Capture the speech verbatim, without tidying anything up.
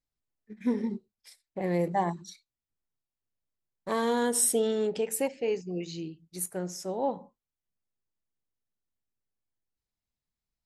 É verdade. Ah, sim. O que que você fez hoje? Descansou?